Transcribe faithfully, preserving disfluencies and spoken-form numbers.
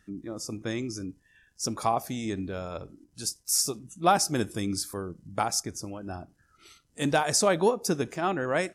you know, some things and some coffee and uh, just some last minute things for baskets and whatnot. And I, so I go up to the counter, right?